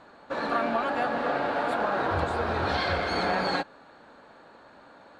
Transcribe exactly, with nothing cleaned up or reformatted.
terang banget ya semua.